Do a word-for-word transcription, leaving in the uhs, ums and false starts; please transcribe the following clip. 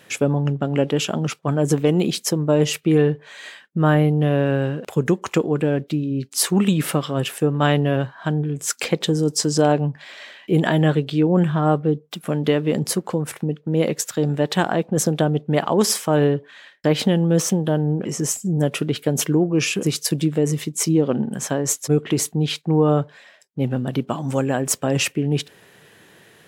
Schwemmung in Bangladesch angesprochen. Also wenn ich zum Beispiel meine Produkte oder die Zulieferer für meine Handelskette sozusagen in einer Region habe, von der wir in Zukunft mit mehr extremen Wetterereignissen und damit mehr Ausfall rechnen müssen, dann ist es natürlich ganz logisch, sich zu diversifizieren. Das heißt, möglichst nicht nur, nehmen wir mal die Baumwolle als Beispiel, nicht